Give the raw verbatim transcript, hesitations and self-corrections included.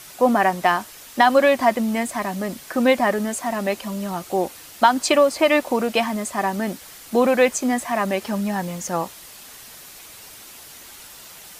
고 말한다. 나무를 다듬는 사람은 금을 다루는 사람을 격려하고 망치로 쇠를 고르게 하는 사람은 모루를 치는 사람을 격려하면서